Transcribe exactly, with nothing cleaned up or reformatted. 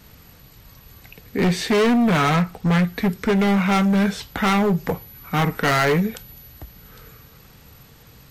Es i yna ac mae tipyn o hanes pawb ar gael.